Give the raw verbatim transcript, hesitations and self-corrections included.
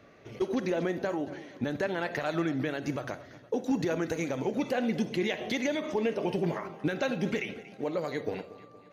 o ku digamentaro nantanga na karalo ni mbena dibaka o ku digamenta ke ngama o ku tan ni du keria ke digame konne ta ko to kuma nantani du peri wallahi ke kono